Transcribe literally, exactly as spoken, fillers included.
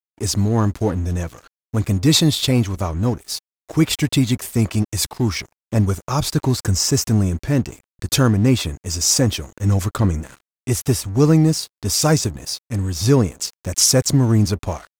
is more important than ever. When conditions change without notice, quick strategic thinking is crucial. And with obstacles consistently impending, determination is essential in overcoming them. It's this willingness, decisiveness, and resilience that sets Marines apart.